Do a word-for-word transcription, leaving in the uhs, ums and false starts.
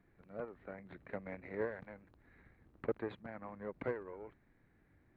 and other things that come in here, and then put this man on your payroll.